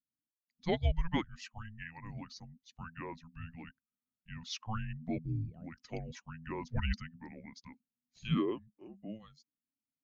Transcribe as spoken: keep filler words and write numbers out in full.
Talk a little bit about your screen game. I know like some screen guys are big like, you know, screen bubble or like tunnel screen guys. What do you think about all that stuff? Yeah, I'm, I'm always